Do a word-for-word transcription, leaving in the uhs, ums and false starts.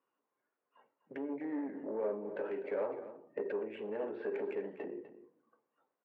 Bingu wa Mutharika est originaire de cette localité.